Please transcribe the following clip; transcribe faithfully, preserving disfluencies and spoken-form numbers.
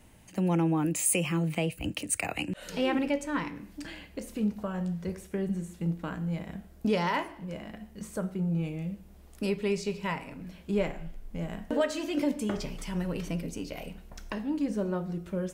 them one-on-one to see how they think it's going. Are you having a good time? It's been fun. The experience has been fun, yeah. Yeah? Yeah, it's something new. Are you pleased you came? Yeah, yeah. What do you think of D J? Tell me what you think of D J. I think he's a lovely person.